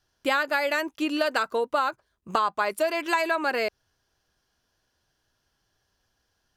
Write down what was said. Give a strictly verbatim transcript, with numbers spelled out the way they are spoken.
त्या गायडान किल्लो दाखोवपाक बापायचो रेट लायलो मरे.